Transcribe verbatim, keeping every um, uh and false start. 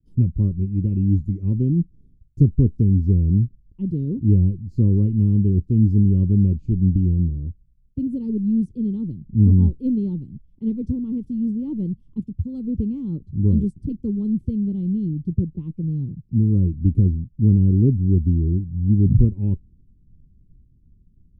an apartment, you got to use the oven to put things in. I do. Yeah, so right now there are things in the oven that shouldn't be in there. Things that I would use in an oven mm-hmm. are all in the oven. And every time I have to use the oven, I have to pull everything out right. and just take the one thing that I need to put back in the oven. Right, because when I lived with you, you would put all